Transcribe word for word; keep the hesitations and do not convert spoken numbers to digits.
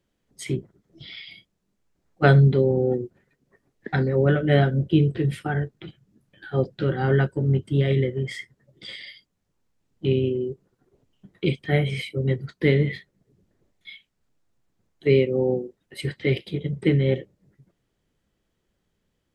Sí, cuando a mi abuelo le dan un quinto infarto, la doctora habla con mi tía y le dice, eh, esta decisión es de ustedes, pero si ustedes quieren tener